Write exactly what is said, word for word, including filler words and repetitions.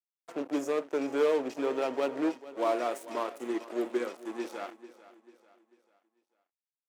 Complaisant Thunder, originaire de la Guadeloupe. Voilà, Martinique, Robert, c'est déjà.